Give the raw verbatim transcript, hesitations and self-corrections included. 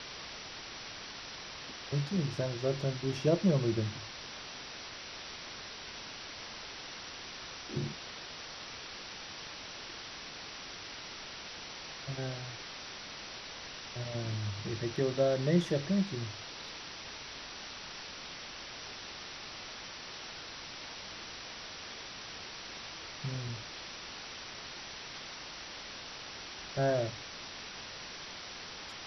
Peki sen zaten bu işi yapmıyor muydun? Ha, ha. E peki orada ne iş yapıyorsun ki? Hmm. Ha,